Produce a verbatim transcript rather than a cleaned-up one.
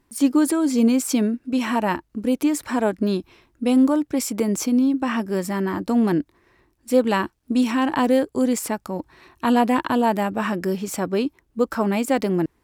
जिगुजौ जिनैसिम बिहारआ ब्रिटिश भारतनि बेंगल प्रेसीडेन्सीनि बाहागो जाना दंमोन, जेब्ला बिहार आरो उड़िसाखौ आलादा आलादा बाहागो हिसाबै बोखावनाय जादोंमोन।